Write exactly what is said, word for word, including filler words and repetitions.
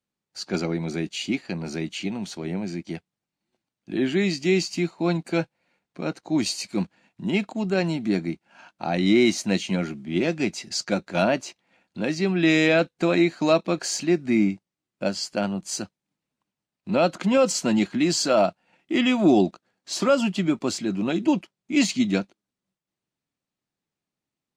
— сказала ему зайчиха на зайчином своем языке. — Лежи здесь тихонько под кустиком, никуда не бегай, а если начнешь бегать, скакать, на земле от твоих лапок следы останутся. Наткнется на них лиса или волк, сразу тебя по следу найдут и съедят.